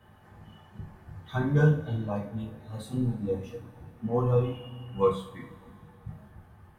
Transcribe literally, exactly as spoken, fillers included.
Thunder and lightning hasten with leisure, more hurry, worse speed.